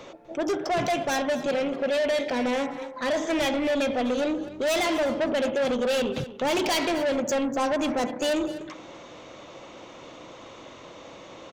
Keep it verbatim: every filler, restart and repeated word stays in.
புதுக்கோட்டை பார்வைத்திறன் குறையுடற்கான அரசு நடுநிலைப் பள்ளியில் ஏழாம் வகுப்பு படித்து வருகிறேன். வழிகாட்டும் வெளிச்சம் பகுதி பத்தில்